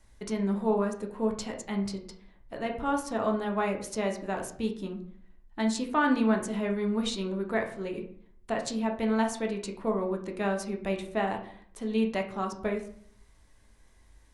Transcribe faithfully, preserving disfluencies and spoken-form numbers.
in the hall as the quartet entered, but they passed her on their way upstairs without speaking, and she finally went to her room wishing, regretfully, that she had been less ready to quarrel with the girls who bade fair to lead their class both